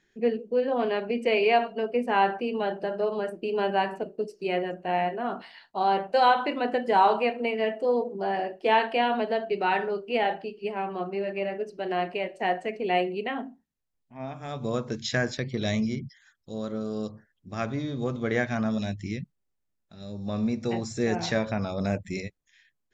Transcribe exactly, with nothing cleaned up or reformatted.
बिल्कुल होना भी चाहिए, अपनों के साथ ही मतलब वो मस्ती मजाक सब कुछ किया जाता है ना। और तो आप फिर मतलब जाओगे अपने घर तो क्या क्या मतलब डिमांड होगी आपकी कि हाँ मम्मी वगैरह कुछ बना के अच्छा अच्छा खिलाएंगी ना। हाँ हाँ, बहुत अच्छा अच्छा खिलाएंगी। और अ, भाभी भी बहुत बढ़िया खाना बनाती है। अ, मम्मी तो उससे अच्छा। अच्छा खाना बनाती है।